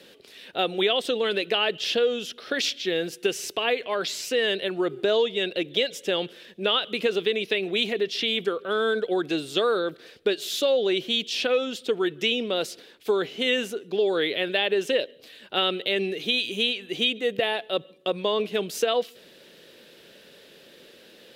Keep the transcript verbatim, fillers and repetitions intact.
Um, we also learn that God chose Christians despite our sin and rebellion against him, not because of anything we had achieved or earned or deserved, but solely he chose to redeem us for his glory, and that is it. Um, and he, he, he did that uh, among himself.